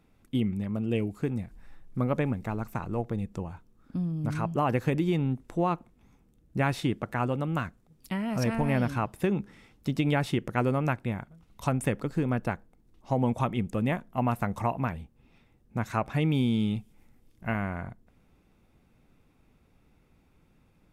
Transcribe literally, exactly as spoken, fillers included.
อิ่มเนี่ยมันเร็วขึ้นเนี่ยมันก็เป็นเหมือนการรักษาโรคไปในตัวนะครับเราอาจจะเคยได้ยินพวกยาฉีดปากกาลดน้ำหนัก อ, อะไรพวกนี้นะครับซึ่งจริงๆยาฉีดปากกาลดน้ำหนักเนี่ยคอนเซปต์ก็คือมาจากฮอร์โมนความอิ่มตัวเนี้ยเอามาสังเคราะห์ใหม่นะครับให้มีอ่า